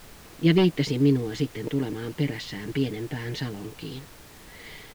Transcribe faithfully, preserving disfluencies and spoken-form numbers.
ja viittasi minua sitten tulemaan perässään pienempään salonkiin.